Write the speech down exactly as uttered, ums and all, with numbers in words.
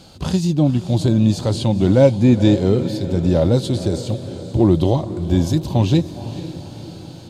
président du conseil d'administration de l'A D D E, c'est-à-dire l'Association pour le droit des étrangers